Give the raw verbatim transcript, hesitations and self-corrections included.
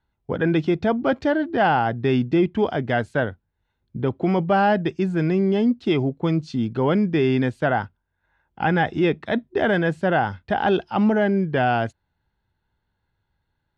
waɗanda ke tabbatar da daidaito a gasar da kuma ba da izinin yanke hukunci ga wanda ya yi nasara. Ana iya ƙaddara nasara ta al'amuran da